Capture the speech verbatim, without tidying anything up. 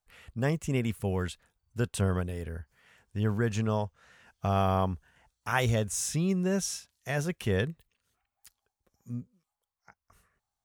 nineteen eighty-four's The Terminator, the original. Um, I had seen this as a kid.